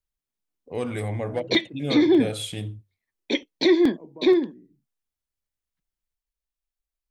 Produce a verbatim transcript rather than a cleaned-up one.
قول لي هم اربعة وعشرين ولا ستة وعشرين؟ أربعة وعشرين.